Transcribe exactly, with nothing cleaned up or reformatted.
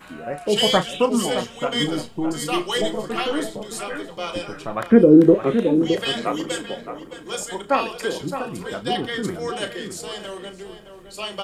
poco sommossa di studi la professoressa stava credendo accadendo stava portale vita di